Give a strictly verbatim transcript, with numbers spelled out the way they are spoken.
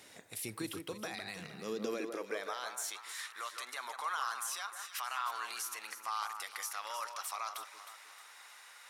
E fin qui tutto bene. Dove, dove è il problema? Anzi, lo attendiamo con ansia. Farà un listening party anche stavolta, farà tutto.